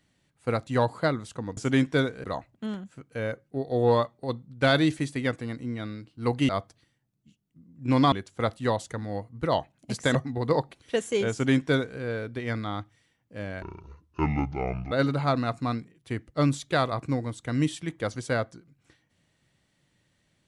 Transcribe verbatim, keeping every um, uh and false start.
för att jag själv ska må. Så det är inte bra. Mm. Eh, och, och, och där i finns det egentligen ingen logik att någon annan för att jag ska må bra. Det stämmer både och. Precis. Eh, så det är inte eh, det ena eh, eller det andra. Eller det här med att man typ önskar att någon ska misslyckas. Vi säger att